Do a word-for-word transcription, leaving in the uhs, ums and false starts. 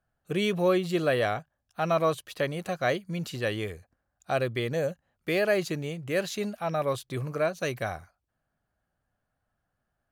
री-भ'ई जिल्लाया आनारस फिथाइनि थाखाय मिन्थिजायो आरो बेनो बे रायजोनि देरसिन आनारस दिहुनग्रा जायगा।